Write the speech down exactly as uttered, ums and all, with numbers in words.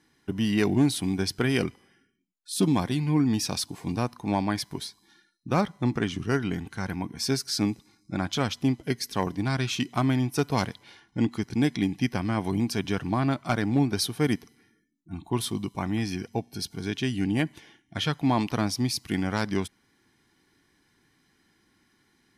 Vorbi eu însumi despre el. Submarinul mi s-a scufundat, cum am mai spus. Dar împrejurările în care mă găsesc sunt în același timp extraordinare și amenințătoare, încât neclintita mea voință germană are mult de suferit. În cursul după amiezii de optsprezece iunie, așa cum am transmis prin radio